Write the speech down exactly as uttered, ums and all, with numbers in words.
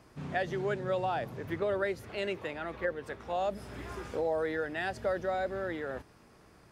as you would in real life. If you go to race anything, I don't care if it's a club or you're a NASCAR driver or you're a